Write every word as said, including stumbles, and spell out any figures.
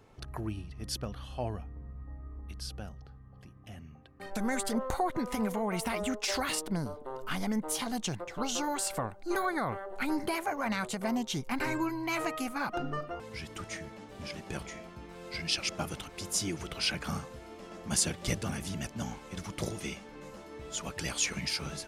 But greed, it spelled horror. It spelled the end. The most important thing of all is that you trust me. I am intelligent, resourceful, loyal. I never run out of energy, and I will never give up. J'ai tout eu, mais je l'ai perdu. Je ne cherche pas votre pitié ou votre chagrin. Ma seule quête dans la vie maintenant est de vous trouver. Sois clair sur une chose.